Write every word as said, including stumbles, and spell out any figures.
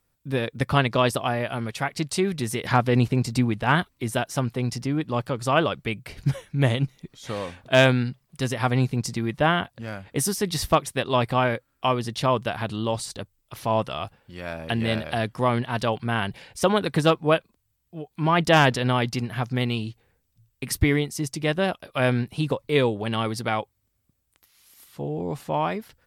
the the kind of guys that I am attracted to? Does it have anything to do with that? Is that something to do with, like, because I like big men. Sure. Um, does it have anything to do with that? Yeah. It's also just fucked that, like, I, I was a child that had lost a, a father. Yeah, And yeah. then a grown adult man. Someone that, because my dad and I didn't have many experiences together. Um, he got ill when I was about four or five.